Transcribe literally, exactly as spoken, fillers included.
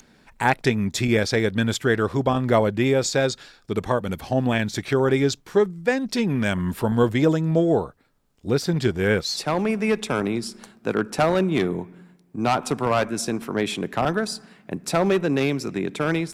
Acting T S A Administrator Juban Gawadia says the Department of Homeland Security is preventing them from revealing more. Listen to this. Tell me the attorneys that are telling you not to provide this information to Congress, and tell me the names of the attorneys